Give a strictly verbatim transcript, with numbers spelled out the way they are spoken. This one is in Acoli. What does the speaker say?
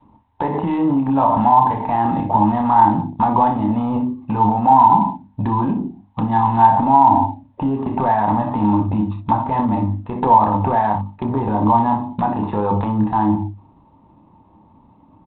Pe tye nyig lok mo keken i gwenge man ma gonye ni lobo mo, dul onyo ngat mo tye ki twero me timo tic ma keme ki turo twero ki bedo agonya ma kicoyo piny kany.